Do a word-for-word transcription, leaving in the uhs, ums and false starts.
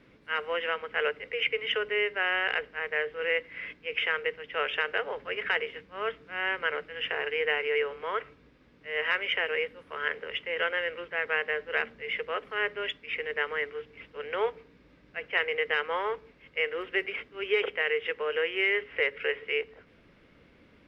امواج و متلاطم پیش بینی شده و از بعد از ظهر یک شنبه تا چهارشنبه آبهای خلیج فارس و مناطق شرقی دریای عمان همین شرایط رو خواهند داشت. تهران هم امروز در بعد از ظهر افزایش باد خواهد داشت. بیشتر دما امروز بیست و نه و کمین دما امروز به بیست و یک درجه بالای صفر رسید.